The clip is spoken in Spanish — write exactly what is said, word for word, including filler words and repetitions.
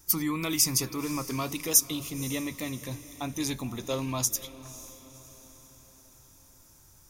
Estudió una licenciatura en Matemáticas e Ingeniería Mecánica, antes de completar un máster.